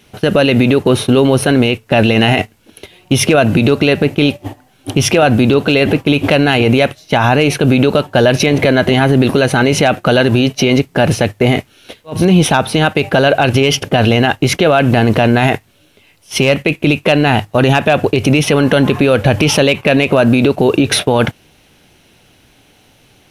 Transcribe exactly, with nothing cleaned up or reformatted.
सबसे पहले वीडियो को स्लो मोशन में कर लेना है। इसके बाद वीडियो क्लियर पे क्लिक इसके बाद वीडियो क्लियर पे क्लिक करना है। यदि आप चाह रहे हैं इसका वीडियो का कलर चेंज करना तो यहाँ से बिल्कुल आसानी से आप कलर भी चेंज कर सकते हैं। तो अपने हिसाब से यहाँ पे कलर एडजस्ट कर लेना। इसके बाद डन करना है, शेयर पे क्लिक करना है और यहाँ पे आपको H D seven twenty P और थर्टी सेलेक्ट करने के बाद वीडियो को एक्सपोर्ट